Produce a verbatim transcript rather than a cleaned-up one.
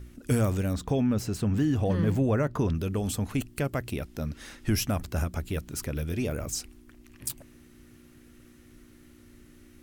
överenskommelse som vi har mm. med våra kunder, de som skickar paketen, hur snabbt det här paketet ska levereras.